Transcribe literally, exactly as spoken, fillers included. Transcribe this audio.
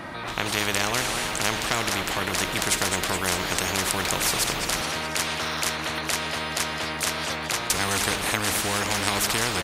I'm David Allard, and I'm proud to be part of the e-prescribing program at the Henry Ford Health System. I work at Henry Ford Home Health Care.